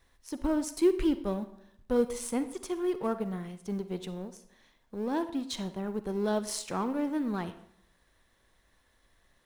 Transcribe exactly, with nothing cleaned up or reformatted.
Suppose two people, both sensitively organized individuals, loved each other with a love stronger than life.